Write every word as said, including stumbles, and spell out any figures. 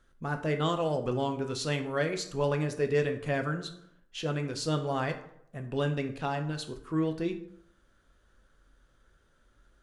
Might they not all belong to the same race, dwelling as they did in caverns, shunning the sunlight, and blending kindness with cruelty?